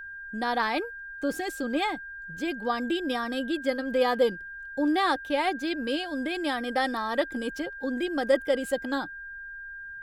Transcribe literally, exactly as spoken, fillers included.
नारायण, तुसें सुनेआ ऐ जे गुआंढी ञ्याणे गी जनम देआ दे न? उ'न्नै आखेआ ऐ जे में उं'दे ञ्याणे दा नांऽ रक्खने च उं'दी मदद करी सकनां।